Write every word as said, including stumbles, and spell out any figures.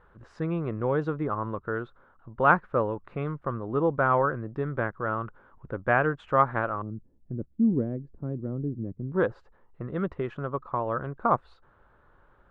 the singing and noise of the onlookers, a black fellow came from the little bower in the dim background with a battered straw hat on, and a few rags tied round his neck and wrist, in imitation of a collar and cuffs.